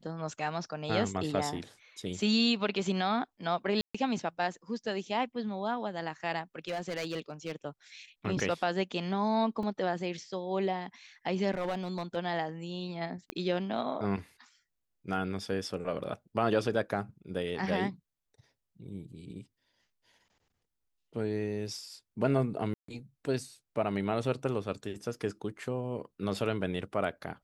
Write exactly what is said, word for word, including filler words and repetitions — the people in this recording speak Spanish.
Entonces nos quedamos con Ah, ellos más y ya. fácil, sí. Sí, porque si no, no, pero le dije a mis papás, justo dije, ay, pues me voy a Guadalajara, porque iba a ser ahí el concierto. Y mis Ok. papás de que no, ¿cómo te vas a ir sola? Ahí se roban un montón a las niñas. Y yo no, No, no, no sé eso, la verdad. Bueno, yo soy de acá, de, de ajá, ahí. Y pues, bueno, a mí, pues, para mi mala suerte, los artistas que escucho no suelen venir para acá.